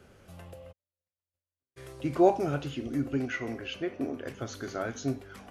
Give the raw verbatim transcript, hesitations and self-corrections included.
Die Gurken hatte ich im Übrigen schon geschnitten und etwas gesalzen